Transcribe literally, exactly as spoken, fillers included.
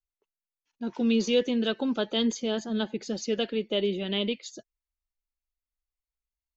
La Comissió tindrà competències en la fixació de criteris genèrics